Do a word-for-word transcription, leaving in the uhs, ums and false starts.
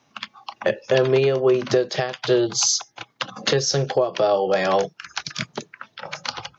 immediately detected ThyssenKrupp well.